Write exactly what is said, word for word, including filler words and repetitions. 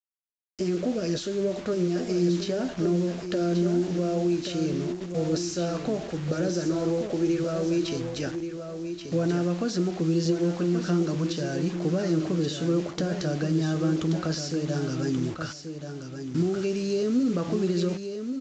Enkuba esobola okutonnya enkya n'olwokutaano lwa wiiki eno olwo ssaako ku bbalaza n'olwokubiri lwa wiiki ejja. Wano abakozi mukubirizibwa okuleka nga bukyali kuba enkuba esobola okutaataaganya abantu mu kaseera nga bannyuka. Mu ngeri y'emu mbakubiriza